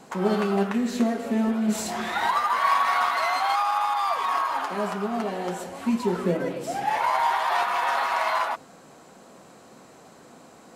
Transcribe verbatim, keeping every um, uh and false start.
We're working on new short films, as well as feature films.